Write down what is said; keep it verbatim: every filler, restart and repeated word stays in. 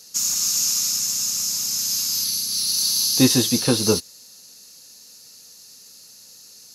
This is because of the